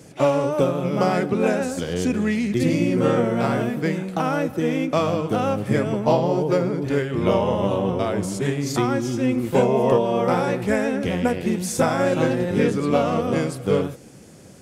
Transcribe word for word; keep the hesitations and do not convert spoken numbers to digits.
of my blessed Redeemer. I think, I think of, of him all the day long. I sing, I sing, for I cannot keep silent. His love is the